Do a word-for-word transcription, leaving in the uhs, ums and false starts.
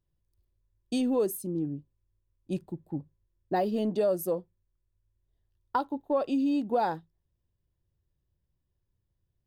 ihu osimiri, ikuku na ihe ndị ọzọ. Akụkọ ihu igwe a